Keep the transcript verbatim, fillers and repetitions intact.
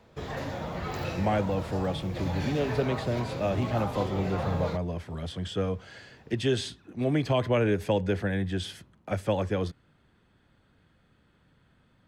my love for wrestling too. You know, does that make sense? Uh, he kind of felt a little different about my love for wrestling. So it just, when we talked about it, it felt different, and it just, I felt like that was